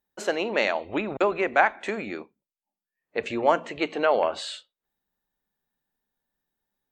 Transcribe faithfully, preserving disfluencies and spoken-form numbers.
us an email. We will get back to you if you want to get to know us.